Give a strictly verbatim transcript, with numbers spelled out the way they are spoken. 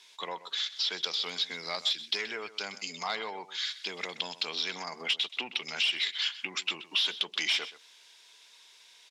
крок Света Slovenske organizácie delio tem i majú tie vrednote oziroma v štatutu našich društv vse to píše.